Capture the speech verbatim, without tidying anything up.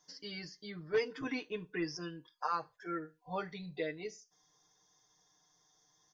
is eventually imprisoned after holding Dennis.